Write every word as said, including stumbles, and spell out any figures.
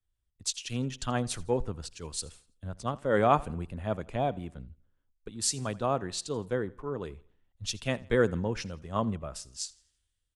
It's changed times for both of us, Joseph, and it's not very often we can have a cab even. But you see, my daughter is still very poorly, and she can't bear the motion of the omnibuses.